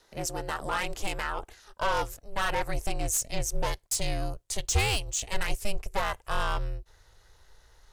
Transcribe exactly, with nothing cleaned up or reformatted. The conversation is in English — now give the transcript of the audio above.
is when that line came out of not everything is, is meant to, to change. And I think that, um,